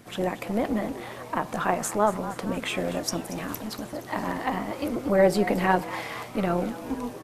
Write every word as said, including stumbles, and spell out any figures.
Actually, that commitment at the highest level to make sure that something happens with it. Uh, uh, whereas you can have, you know,